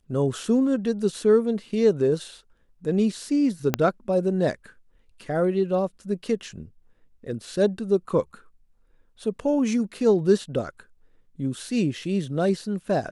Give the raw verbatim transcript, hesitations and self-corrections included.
No sooner did the servant hear this than he seized the duck by the neck, carried it off to the kitchen, and said to the cook, "Suppose you kill this duck. You see she's nice and fat.